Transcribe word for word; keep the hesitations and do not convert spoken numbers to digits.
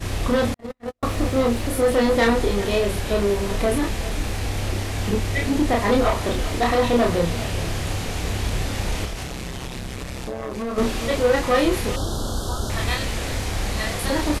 كنا كنا بتحس مثلا انت عملت انجاز حلو وهكذا انت تتعلمي اكتر، ده حاجه حلوه بجد. لما بتذاكري كويس